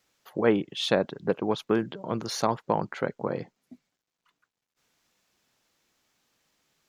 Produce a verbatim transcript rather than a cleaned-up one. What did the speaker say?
Way said that it was built on the southbound trackway.